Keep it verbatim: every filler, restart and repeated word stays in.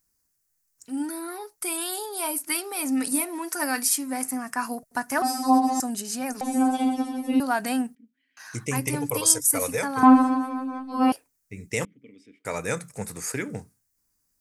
Não tem, é isso daí mesmo. E é muito legal, eles tivessem lá com a roupa até o som de gelo lá dentro. E tem Aí tem tempo um pra você tempo, ficar você lá fica dentro? lá. Tem tempo pra você ficar lá dentro por conta do frio?